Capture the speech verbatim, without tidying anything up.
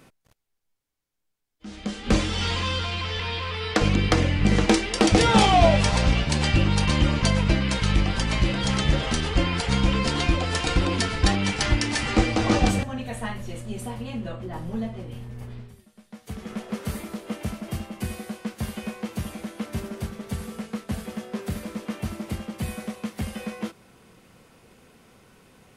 Y estás viendo La Mula T V.